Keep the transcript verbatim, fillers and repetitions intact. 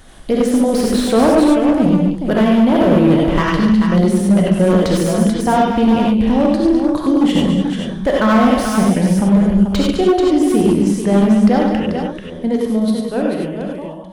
It is the most extraordinary thing, but I never read a patent medicine advertisement without being impelled to the conclusion that I am suffering from a particular disease that is dealt with in its most virulent